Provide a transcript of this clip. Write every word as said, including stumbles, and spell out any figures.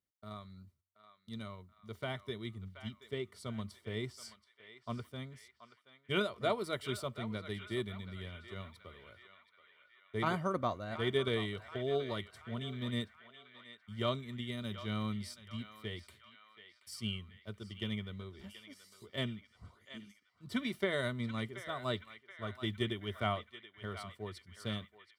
um, you know, the fact that we can deep fake someone's face onto things. You know, that, that was actually something that they did in Indiana Jones, by the way. They did, I heard about that. They did a whole like twenty minute young Indiana Jones deep fake scene at the beginning of the movie. And, and to be fair, I mean, like, it's not like like they did it without Harrison Ford's consent.